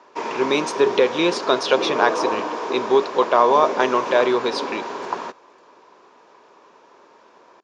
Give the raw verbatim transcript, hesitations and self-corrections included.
remains the deadliest construction accident in both Ottawa and Ontario history.